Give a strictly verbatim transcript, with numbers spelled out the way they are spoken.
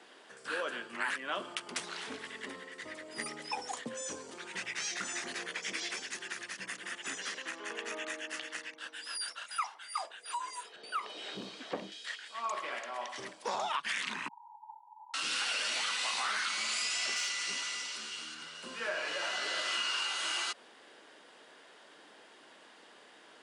Gorgeous, man, you know? Okay, oh. Yeah, yeah.